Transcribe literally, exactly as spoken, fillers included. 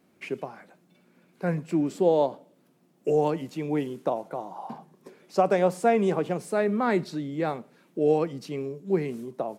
失败了。但主说：“我已经为你祷告。撒旦要塞你，好像塞麦子一样，我已经为你祷